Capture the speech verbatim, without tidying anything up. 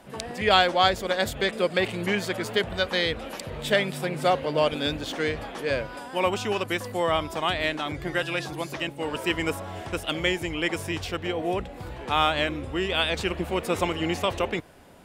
D I Y sort of aspect of making music has definitely changed things up a lot in the industry. Yeah. Well, I wish you all the best for um, tonight, and um, congratulations once again for receiving this this amazing Legacy Tribute Award. Uh, and we are actually looking forward to some of your new stuff dropping.